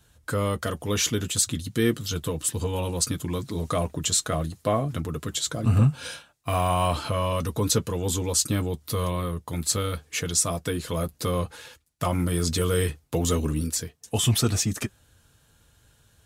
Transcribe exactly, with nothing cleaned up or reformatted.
k Karkule šli do České Lípy, protože to obsluhovalo vlastně tuhle lokálku Česká Lípa, nebo depo Česká Lípa. Uh-huh. A do konce provozu vlastně od konce šedesátých let tam jezdili pouze hudebníci. osm set desítky.